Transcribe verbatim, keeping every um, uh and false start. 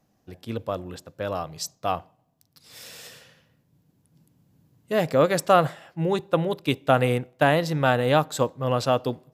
eli kilpailullista pelaamista. Ja ehkä oikeastaan muitta mutkitta, niin tämä ensimmäinen jakso me ollaan saatu